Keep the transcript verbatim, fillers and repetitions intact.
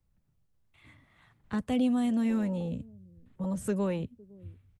当たり前のようにものすごい